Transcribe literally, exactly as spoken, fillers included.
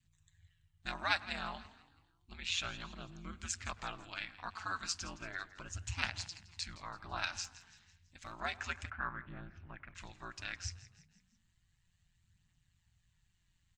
Now right now, let me show you, I'm going to move this cup out of the way. Our curve is still there, but it's attached to our glass. If I right click the curve again, like Control Vertex,